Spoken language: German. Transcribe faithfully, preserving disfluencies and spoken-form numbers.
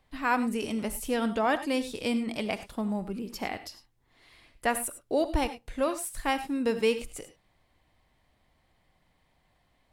haben, sie investieren deutlich in Elektromobilität. Das OPEC-Plus-Treffen bewegt